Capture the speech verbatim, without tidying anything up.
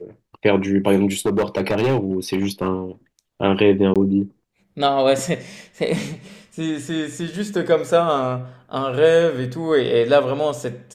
Faire du, par exemple, du snowboard ta carrière ou c'est juste un, un rêve et un hobby? Non, ouais, c'est c'est c'est c'est c'est juste comme ça un un rêve et tout et et là vraiment cette